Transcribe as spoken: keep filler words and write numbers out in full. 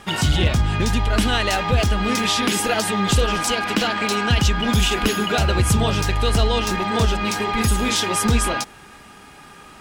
Yeah. Люди прознали об этом и решили сразу уничтожить тех, кто так или иначе будущее предугадывать сможет, и кто заложит, быть может, в них крупицу высшего смысла.